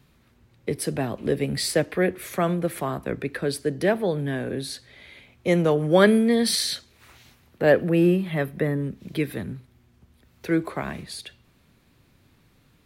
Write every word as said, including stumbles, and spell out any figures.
It's about living separate from the Father, because the devil knows in the oneness that we have been given through Christ,